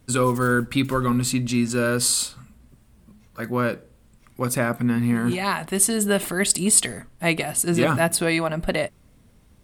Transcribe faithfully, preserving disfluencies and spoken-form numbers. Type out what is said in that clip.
is over. People are going to see Jesus. Like what? What's happening here? Yeah, this is the first Easter, I guess, is yeah. if that's where you want to put it.